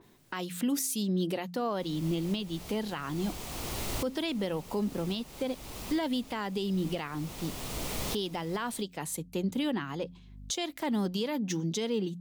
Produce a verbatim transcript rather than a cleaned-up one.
ai flussi migratori nel Mediterraneo potrebbero compromettere la vita dei migranti che dall'Africa settentrionale cercano di raggiungere l'Italia.